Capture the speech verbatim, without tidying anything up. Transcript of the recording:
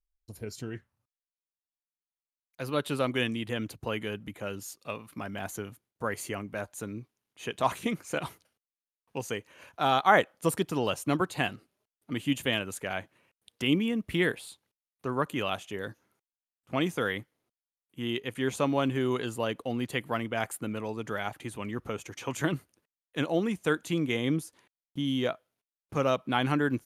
of history. As much as I'm going to need him to play good because of my massive Bryce Young bets and shit talking, so we'll see. Uh, all right, so let's get to the list. Number ten. I'm a huge fan of this guy. Dameon Pierce, the rookie last year, twenty-three. He, if you're someone who is like only take running backs in the middle of the draft, he's one of your poster children. In only thirteen games, he put up nine hundred